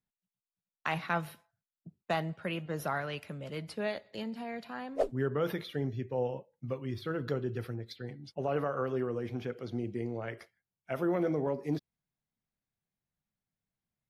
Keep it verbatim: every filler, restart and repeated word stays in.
I have been pretty bizarrely committed to it the entire time. We are both extreme people, but we sort of go to different extremes. A lot of our early relationship was me being like, everyone in the world in